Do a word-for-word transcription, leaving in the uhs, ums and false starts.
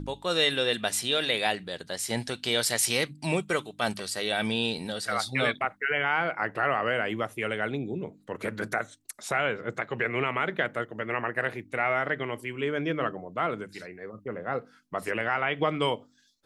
Poco de lo del vacío legal, ¿verdad? Siento que, o sea, sí es muy preocupante, o sea, yo- a mí, no, o sea, El es vacío, uno- el vacío legal, ah, claro, a ver, hay vacío legal ninguno, porque te estás, ¿sabes? Estás copiando una marca, estás copiando una marca registrada, reconocible y vendiéndola como tal, es decir, ahí no hay vacío legal. Vacío legal hay cuando